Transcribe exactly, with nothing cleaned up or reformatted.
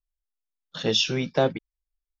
Jesuita